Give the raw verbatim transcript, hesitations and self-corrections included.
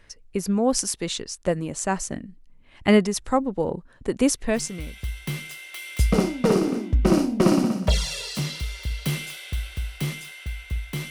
is more suspicious than the assassin, and it is probable that this personage